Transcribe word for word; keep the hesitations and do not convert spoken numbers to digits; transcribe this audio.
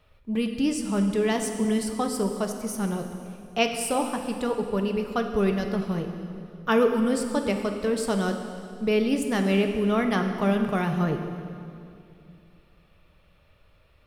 British Honduras ঊনৈছ শ চৌষষ্ঠি চনত এক স্ব-শাসিত উপনিৱেশত পৰিণত হয় আৰু ঊনৈছ শ তেসত্তৰ চনত বেলিজ নামেৰে পুনৰ নামকৰণ কৰা হয়।